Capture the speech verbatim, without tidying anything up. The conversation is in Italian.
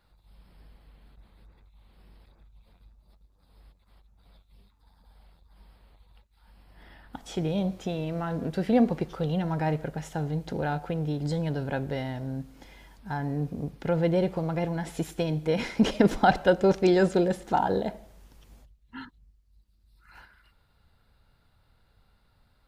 Accidenti, ma tuo figlio è un po' piccolino magari per questa avventura, quindi il genio dovrebbe mm, ehm, provvedere con magari un assistente che porta tuo figlio sulle spalle.